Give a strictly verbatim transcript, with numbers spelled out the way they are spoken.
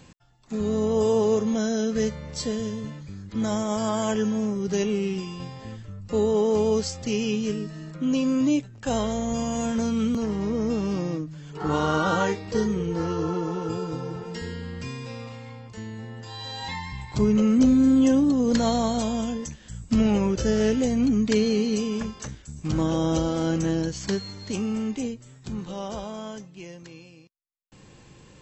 ഓർമ്മ വെച്ച് നാൾ മുതൽ പോസ്തിയിൽ നിന്നെ കാണുന്നു, വാഴ്ത്തുന്നു. കുഞ്ഞുനാൾ മുതലെന്റെ മാനസത്തിന്റെ ഭാഗ്യമേ.